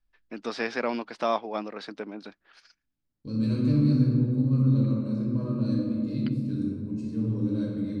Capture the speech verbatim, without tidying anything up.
Entonces ese era uno que estaba jugando recientemente. Pues mira que a mí hace poco me regalaron ese para la Epic Games. Yo tengo muchísimos juegos de la Epic Games.